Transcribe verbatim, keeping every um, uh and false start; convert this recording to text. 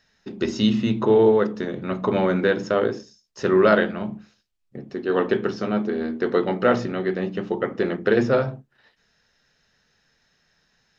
específico, este, no es como vender, ¿sabes? Celulares, ¿no? Este, que cualquier persona te, te puede comprar, sino que tenés que enfocarte en empresas.